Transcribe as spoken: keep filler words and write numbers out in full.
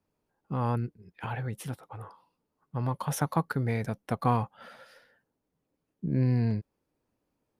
あん、あれはいつだったかな。雨傘革命だったか。うーん。